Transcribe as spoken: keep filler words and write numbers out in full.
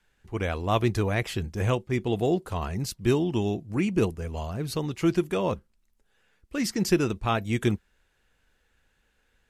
Put our love into action to help people of all kinds build or rebuild their lives on the truth of God. Please consider the part you can